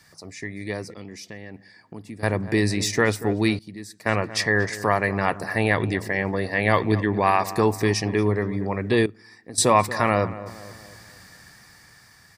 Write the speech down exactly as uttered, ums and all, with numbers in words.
I'm sure you guys understand once you've had a busy, stressful week, you just kind of cherish Friday night to hang out with your family, hang out with your wife, go fish and do whatever you want to do. And so I've kind of